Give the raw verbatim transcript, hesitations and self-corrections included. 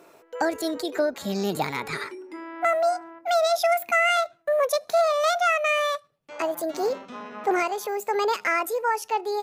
और चिंकी को खेलने जाना था। मम्मी, मेरे शूज कहाँ हैं? मुझे खेलने जाना है। अरे चिंकी, तुम्हारे शूज तो मैंने आज ही वॉश कर दिए,